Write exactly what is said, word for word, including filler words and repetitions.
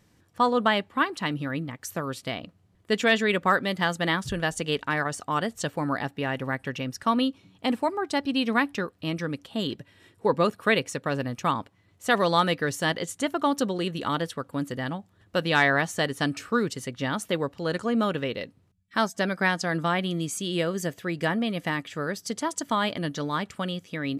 followed by a primetime hearing next Thursday. The Treasury Department has been asked to investigate I R S audits of former F B I Director James Comey and former Deputy Director Andrew McCabe, who are both critics of President Trump. Several lawmakers said it's difficult to believe the audits were coincidental, but the I R S said it's untrue to suggest they were politically motivated. House Democrats are inviting the C E Os of three gun manufacturers to testify in a July twentieth hearing